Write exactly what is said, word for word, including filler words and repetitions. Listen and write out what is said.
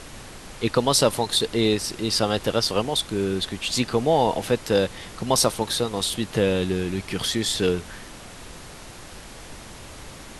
Et comment ça fonctionne, et, et ça m'intéresse vraiment ce que ce que tu dis. Comment en fait euh, comment ça fonctionne ensuite euh, le, le cursus euh,